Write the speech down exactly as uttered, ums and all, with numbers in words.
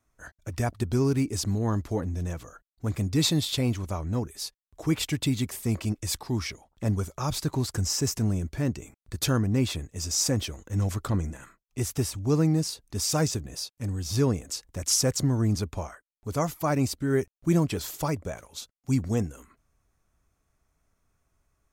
adaptability is more important than ever. When conditions change without notice, quick strategic thinking is crucial. And with obstacles consistently impending, determination is essential in overcoming them. It's this willingness, decisiveness, and resilience that sets Marines apart. With our fighting spirit, we don't just fight battles, we win them.